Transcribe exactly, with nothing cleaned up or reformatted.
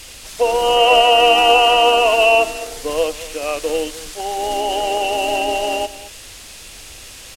Ah, the shadows fall.